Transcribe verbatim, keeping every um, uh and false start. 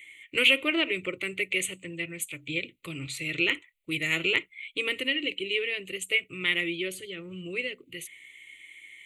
Nos recuerda lo importante que es atender nuestra piel, conocerla, cuidarla y mantener el equilibrio entre este maravilloso y aún muy de- des-